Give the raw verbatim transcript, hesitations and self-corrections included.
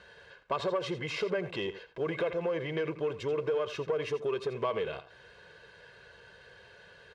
পাশাপাশি বিশ্বব্যাংকে পরিকাঠামোয় ঋণের উপর জোর দেওয়ার সুপারিশও করেছেন বামেরা।